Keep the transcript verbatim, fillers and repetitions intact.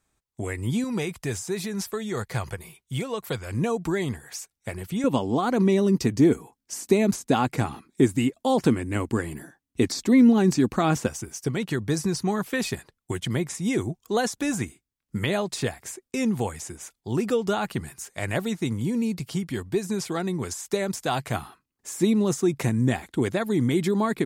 When you make decisions for your company, you look for the no-brainers. And if you have a lot of mailing to do, Stamps dot com is the ultimate no-brainer. It streamlines your processes to make your business more efficient, which makes you less busy. Mail checks, invoices, legal documents, and everything you need to keep your business running with Stamps dot com. Seamlessly connect with every major marketplace